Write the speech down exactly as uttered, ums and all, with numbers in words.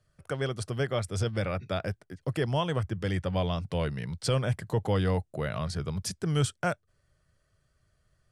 Jatkan vielä tuosta Vegasta sen verran, että et, et, okei, maalivahtipeli tavallaan toimii, mutta se on ehkä koko joukkueen ansiota. Mutta sitten myös ä-